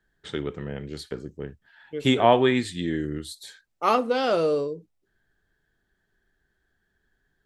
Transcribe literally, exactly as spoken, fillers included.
actually with a man, just physically. You're he always used. Although